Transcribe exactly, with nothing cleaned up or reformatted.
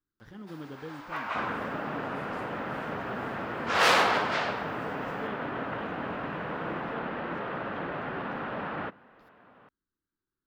לכן הוא גם מדבר איתנו.